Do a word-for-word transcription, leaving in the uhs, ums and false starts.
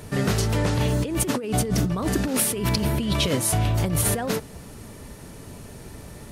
integrated multiple safety features and self